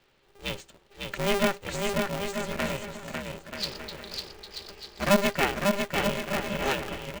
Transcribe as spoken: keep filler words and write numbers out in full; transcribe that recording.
Книга, книга, книга. Радикально, радикально.